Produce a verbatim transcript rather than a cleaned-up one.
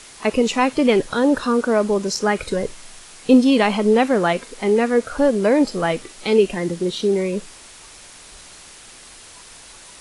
I contracted an unconquerable dislike to it. Indeed, I had never liked, and never could learn to like, any kind of machinery.